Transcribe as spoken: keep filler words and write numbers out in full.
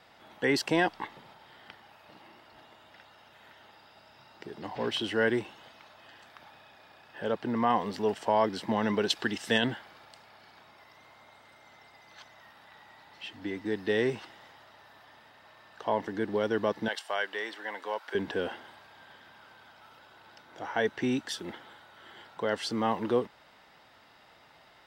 base camp. Getting the horses ready. Head up in the mountains. A little fog this morning, but it's pretty thin. Should be a good day. Calling for good weather about the next five days. We're going to go up into the high peaks and go after some mountain goat.